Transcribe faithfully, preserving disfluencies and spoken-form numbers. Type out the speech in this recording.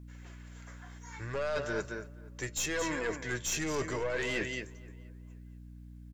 Надо, ты чем мне включила говорит?